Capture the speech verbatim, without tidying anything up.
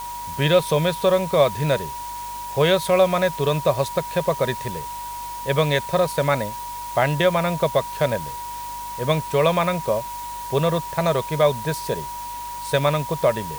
वीर सोमेश्वरଙ୍କ ଅଧୀନରେ ହୋୟସଳମାନେ ତୁରନ୍ତ ହସ୍ତକ୍ଷେପ କରିଥିଲେ ଏବଂ ଏଥର ସେମାନେ ପାଣ୍ଡ୍ୟମାନଙ୍କ ପକ୍ଷ ନେଲେ ଏବଂ ଚୋଳମାନଙ୍କ ପୁନରୁତ୍ଥାନ ରୋକିବା ଉଦ୍ଦେଶ୍ୟରେ ସେମାନଙ୍କୁ ତଡ଼ିଲେ ।